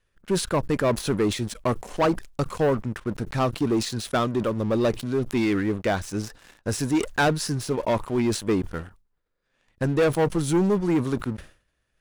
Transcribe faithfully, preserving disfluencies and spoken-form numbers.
Spectroscopic observations are quite accordant with the calculations founded on the molecular theory of gases as to the absence of aqueous vapor, and therefore presumably of liquid